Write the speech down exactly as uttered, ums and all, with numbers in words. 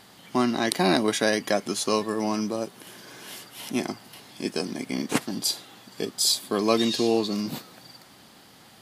one. I kind of wish I had got the silver one, but, you know, it doesn't make any difference. It's for lugging tools, and